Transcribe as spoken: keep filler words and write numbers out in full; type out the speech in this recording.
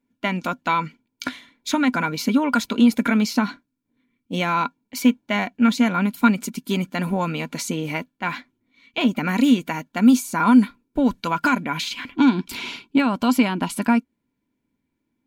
sitten tota, somekanavissa julkaistu Instagramissa. Ja sitten, no siellä on nyt fanit sitten kiinnittänyt huomiota siihen, että ei tämä riitä, että missä on puuttuva Kardashian. Mm. Joo, tosiaan tässä kaikki